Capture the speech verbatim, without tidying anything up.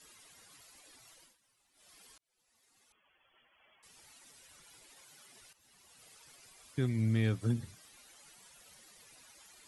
Que medo.